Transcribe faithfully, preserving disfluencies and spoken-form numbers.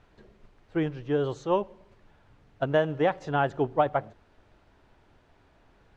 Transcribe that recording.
three hundred years or so, and then the actinides go right back